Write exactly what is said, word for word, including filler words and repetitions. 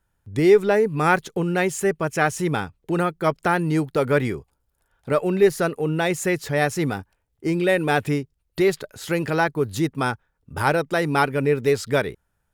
देवलाई March उन्नाइस सय पचासीमा पुनः कप्तान नियुक्त गरियो र उनले सन् उन्नाइस सय छयासीमा इङ्ल्यान्डमाथि टेस्ट शृङ्खलाको जितमा भारतलाई मार्गनिर्देश गरे।